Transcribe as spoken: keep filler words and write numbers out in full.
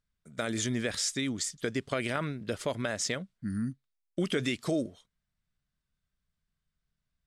dans les universités aussi, tu as des programmes de formation mm-hmm. où tu as des cours.